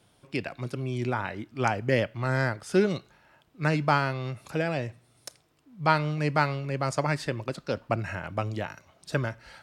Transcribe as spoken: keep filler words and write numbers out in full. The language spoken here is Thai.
กิจอ่ะมันจะมีหลายหลายแบบมากซึ่งในบางเขาเรียกอะไรบางในบางในบางซัพพลายเชนมันก็จะเกิดปัญหาบางอย่างใช่ไหม